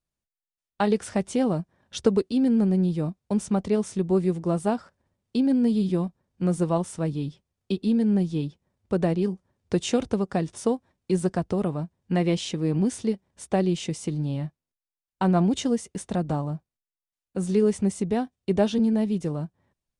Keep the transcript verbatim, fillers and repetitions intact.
Алекс хотела, чтобы именно на нее он смотрел с любовью в глазах, именно ее называл своей, и именно ей подарил то чертово кольцо, из-за которого навязчивые мысли стали еще сильнее. Она мучилась и страдала. Злилась на себя и даже ненавидела,